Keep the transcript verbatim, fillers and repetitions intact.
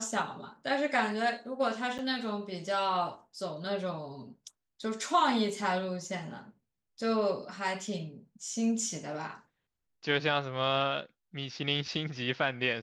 小嘛，但是感觉如果他是那种比较走那种就创意菜路线的，就还挺新奇的吧。就像什么米其林星级饭店